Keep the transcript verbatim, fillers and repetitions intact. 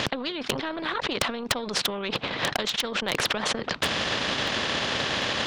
I really think I'm unhappy at having told the story as children express it.